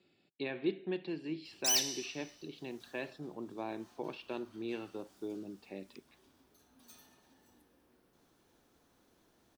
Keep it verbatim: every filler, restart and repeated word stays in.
Er widmete sich seinen geschäftlichen Interessen und war im Vorstand mehrerer Firmen tätig.